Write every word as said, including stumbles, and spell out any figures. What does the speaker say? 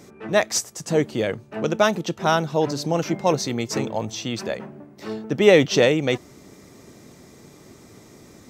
Next to Tokyo, where the Bank of Japan holds its monetary policy meeting on Tuesday. The B O J made